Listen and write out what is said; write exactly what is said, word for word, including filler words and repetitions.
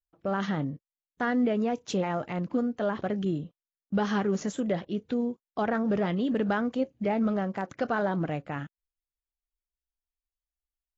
Pelahan. Tandanya C L N Kun telah pergi. Baharu sesudah itu, orang berani berbangkit dan mengangkat kepala mereka.